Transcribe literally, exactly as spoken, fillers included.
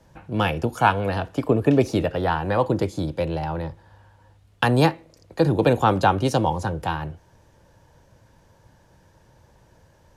ใหม่ทุกครั้งนะครับที่คุณขึ้นไปขี่จักรยานแม้ว่าคุณจะขี่เป็นแล้วเนี่ยอันเนี้ยก็ถือว่าเป็นความจำที่สมองสั่งการ